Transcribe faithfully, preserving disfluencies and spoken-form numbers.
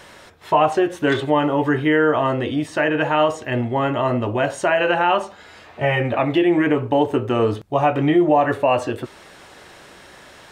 faucets. There's one over here on the east side of the house and one on the west side of the house. And I'm getting rid of both of those. We'll have a new water faucet.